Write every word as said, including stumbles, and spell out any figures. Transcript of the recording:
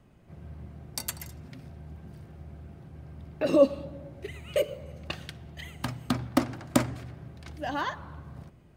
Is it hot?